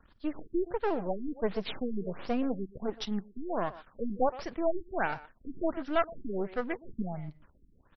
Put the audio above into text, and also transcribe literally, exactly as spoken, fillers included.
You think of a wife as if she were the same as a coach and four, or box at the opera, a sort of luxury for rich men.